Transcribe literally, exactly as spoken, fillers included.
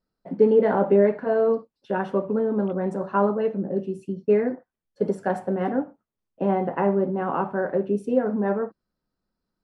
Danita Alberico, Joshua Bloom, and Lorenzo Holloway from O G C here to discuss the matter. And I would now offer O G C or whomever